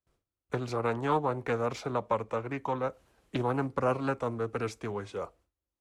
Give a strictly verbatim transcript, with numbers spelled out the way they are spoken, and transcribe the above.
Els Aranyó van quedar-se la part agrícola i van emprar-la també per estiuejar.